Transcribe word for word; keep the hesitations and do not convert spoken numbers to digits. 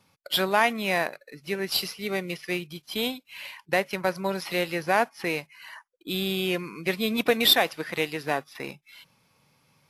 желание сделать счастливыми своих детей, дать им возможность реализации и, вернее, не помешать в их реализации.